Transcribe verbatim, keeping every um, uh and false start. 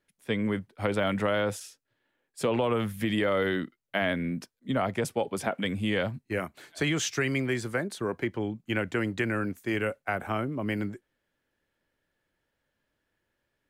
thing with Jose Andres. So a lot of video and, you know, I guess what was happening here. Yeah. So you're streaming these events, or are people, you know, doing dinner and theatre at home? I mean...